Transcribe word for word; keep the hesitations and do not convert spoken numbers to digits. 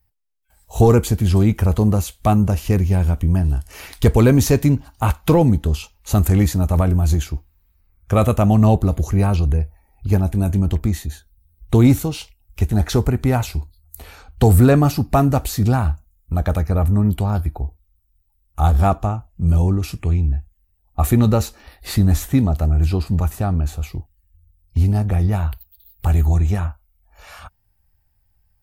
Χόρεψε τη ζωή κρατώντας πάντα χέρια αγαπημένα και πολέμησέ την ατρόμητος σαν θελήσει να τα βάλει μαζί σου. Κράτα τα μόνα όπλα που χρειάζονται για να την αντιμετωπίσεις. Το ήθος και την αξιοπρέπειά σου. Το βλέμμα σου πάντα ψηλά να κατακεραυνώνει το άδικο. Αγάπα με όλο σου το είναι, αφήνοντας συναισθήματα να ριζώσουν βαθιά μέσα σου. Γίνε αγκαλιά, παρηγοριά.